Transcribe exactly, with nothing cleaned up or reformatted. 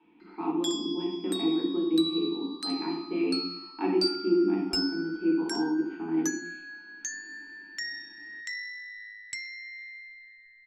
problem whatsoever flipping tables. Like I say, I've excused myself from the table all the time.